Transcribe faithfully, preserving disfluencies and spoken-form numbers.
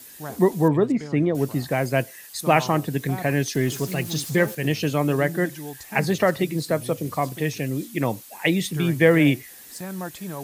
we're, we're really seeing it with these guys that splash onto the Contender Series with like just bare finishes on the record. As they start taking steps up in competition, you know, I used to be very